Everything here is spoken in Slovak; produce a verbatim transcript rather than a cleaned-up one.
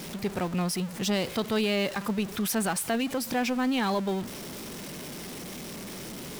tie prognózy? Že toto je, akoby tu sa zastaví to zdražovanie, alebo